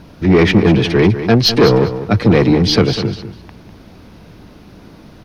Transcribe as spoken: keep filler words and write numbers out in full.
aviation industry, and still a Canadian citizen.